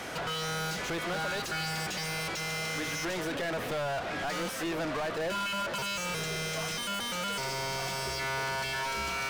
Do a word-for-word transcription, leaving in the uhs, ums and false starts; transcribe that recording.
treatment on it, which brings a kind of uh, aggressive and bright edge.